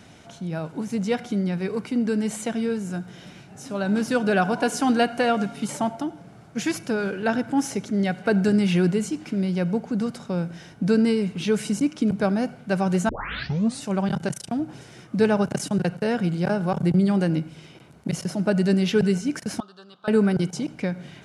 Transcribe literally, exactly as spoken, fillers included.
qui a osé dire qu'il n'y avait aucune donnée sérieuse sur la mesure de la rotation de la Terre depuis cent ans. Juste, la réponse, c'est qu'il n'y a pas de données géodésiques, mais il y a beaucoup d'autres données géophysiques qui nous permettent d'avoir des informations sur l'orientation de la rotation de la Terre il y a voire des millions d'années. Mais ce ne sont pas des données géodésiques, ce sont des données paléomagnétiques.